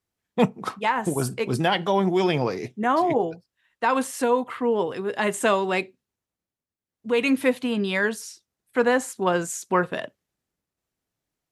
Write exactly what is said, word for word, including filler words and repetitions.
Yes. was, it, was not going willingly. No, Jesus. That was so cruel. It was I, so like waiting fifteen years for this was worth it.